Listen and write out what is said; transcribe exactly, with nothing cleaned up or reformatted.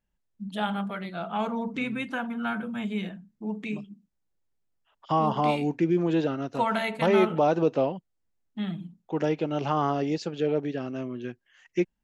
जाना पड़ेगा। और ऊटी भी हम्म, तमिलनाडु में ही है। ऊटी। हाँ हाँ, ऊटी। ऊटी भी मुझे जाना था। कोडाई भाई कैनाल। एक बात बताओ। हम्म। कोडाई कनाल, हाँ हाँ, ये सब जगह भी जाना है मुझे। एक